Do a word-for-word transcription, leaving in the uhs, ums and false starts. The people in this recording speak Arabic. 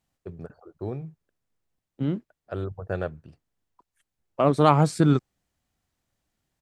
ابن خلدون امم المتنبي. انا بصراحه حاسس ال-